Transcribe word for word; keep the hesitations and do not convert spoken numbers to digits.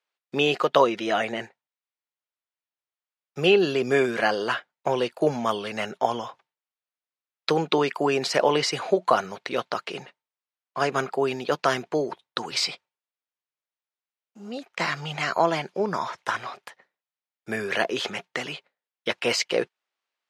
Miiko Toiviainen. Millimyyrällä oli kummallinen olo. Tuntui kuin se olisi hukannut jotakin, aivan kuin jotain puuttuisi. Mitä minä olen unohtanut? Myyrä ihmetteli ja keskeytti.